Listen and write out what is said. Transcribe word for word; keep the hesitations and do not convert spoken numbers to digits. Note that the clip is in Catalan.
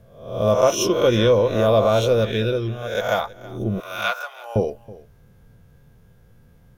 A la part superior hi ha la base de pedra d'un matacà, comunat amb maó.